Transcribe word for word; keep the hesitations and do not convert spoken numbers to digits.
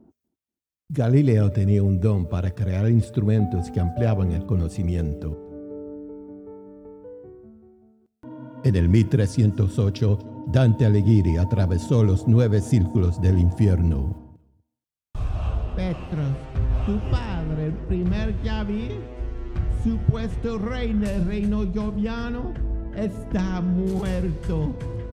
Galileo tenía un don para crear instrumentos que ampliaban el conocimiento. En el mil trescientos ocho, Dante Alighieri atravesó los nueve círculos del infierno. Petros, tu padre, el primer que vi, supuesto rey del reino joviano, está muerto.